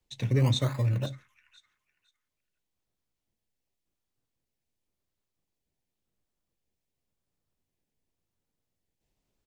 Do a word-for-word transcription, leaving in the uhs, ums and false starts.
تستخدمها صح ولا لا؟